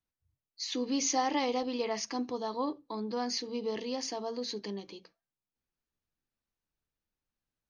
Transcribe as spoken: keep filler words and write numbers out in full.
Zubi zaharra erabileraz kanpo dago ondoan zubi berria zabaldu zutenetik.